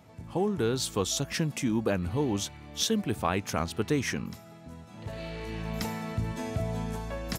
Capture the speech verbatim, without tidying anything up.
Holders for suction tube and hose simplify transportation.